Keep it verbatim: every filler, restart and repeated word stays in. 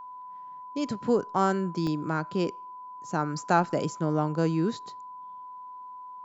need to put on the market some stuff that is no longer used